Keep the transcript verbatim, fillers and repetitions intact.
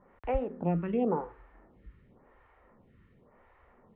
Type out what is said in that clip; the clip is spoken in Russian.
Эй, проблема!